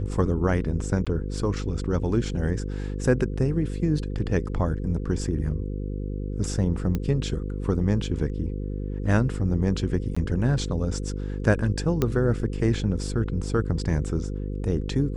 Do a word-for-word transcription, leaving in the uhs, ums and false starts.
for the right and center socialist revolutionaries, said that they refused to take part in the Presidium. The same from Kinchuk for the Mensheviki, and from the Mensheviki internationalists, that until the verification of certain circumstances, they too